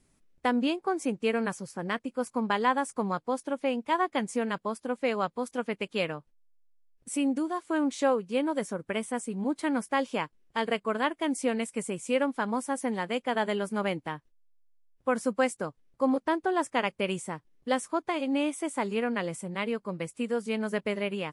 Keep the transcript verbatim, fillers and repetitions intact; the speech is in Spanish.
También consintieron a sus fanáticos con baladas como apóstrofe en cada canción apóstrofe o apóstrofe te quiero. Sin duda fue un show lleno de sorpresas y mucha nostalgia, al recordar canciones que se hicieron famosas en la década de los noventa. Por supuesto, como tanto las caracteriza, las J N S salieron al escenario con vestidos llenos de pedrería,